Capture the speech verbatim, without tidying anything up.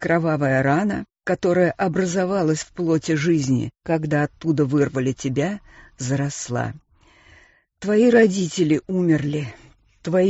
Кровавая рана, которая образовалась в плоти жизни, когда оттуда вырвали тебя, заросла. Твои родители умерли, твои